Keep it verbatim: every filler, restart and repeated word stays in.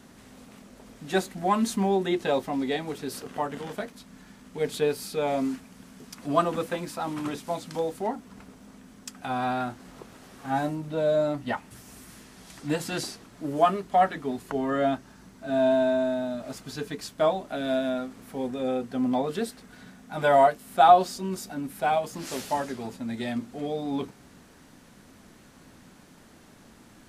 just one small detail from the game, which is a particle effect, which is um, one of the things I'm responsible for. Uh, and uh, yeah, this is one particle for uh, uh, a specific spell uh, for the Demonologist, and there are thousands and thousands of particles in the game, all look